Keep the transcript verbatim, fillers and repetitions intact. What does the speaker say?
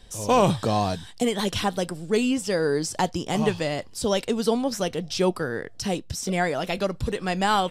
Oh God! And it like had like razors at the end oh. of it, so like it was almost like a Joker type scenario. Like I go to put it in my mouth,